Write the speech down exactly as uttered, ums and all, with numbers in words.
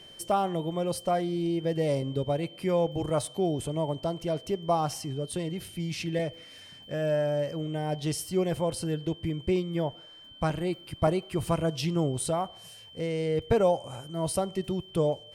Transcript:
Quest'anno come lo stai vedendo? Parecchio burrascoso, no? Con tanti alti e bassi, situazione difficile, eh, una gestione forse del doppio impegno parecchio, parecchio farraginosa, eh, però nonostante tutto